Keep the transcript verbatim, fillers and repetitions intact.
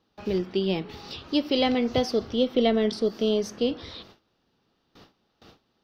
मिलती है। ये फिलामेंटस होती है, फिलामेंट्स होते हैं इसके।